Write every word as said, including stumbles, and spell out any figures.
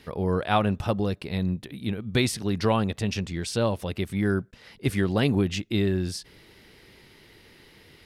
or out in public and, you know, basically drawing attention to yourself. Like if your if your language is